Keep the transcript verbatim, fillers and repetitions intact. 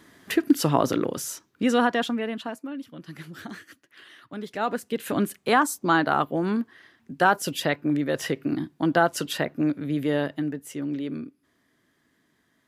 Typen zu Hause los? Wieso hat er schon wieder den Scheißmüll nicht runtergebracht? Und ich glaube, es geht für uns erstmal darum, da zu checken, wie wir ticken und da zu checken, wie wir in Beziehungen leben.